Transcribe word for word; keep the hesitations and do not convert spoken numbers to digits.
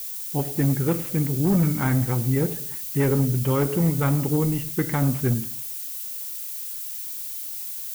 Auf dem Griff sind Runen eingraviert, deren Bedeutung Sandro nicht bekannt sind.